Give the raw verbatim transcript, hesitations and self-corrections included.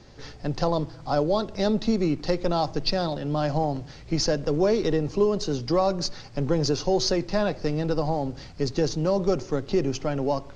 and tell him, I want M T V taken off the channel in my home. He said the way it influences drugs and brings this whole satanic thing into the home is just no good for a kid who's trying to walk